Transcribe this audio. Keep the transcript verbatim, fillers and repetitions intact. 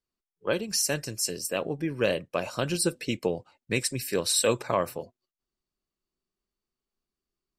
Writing sentences that will be read by hundreds of people makes me feel so powerful.